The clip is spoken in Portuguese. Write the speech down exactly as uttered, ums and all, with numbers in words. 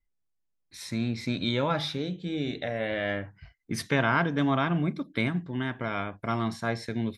Sim, sim. E eu achei que é, esperaram e demoraram muito tempo, né, para para lançar esse segundo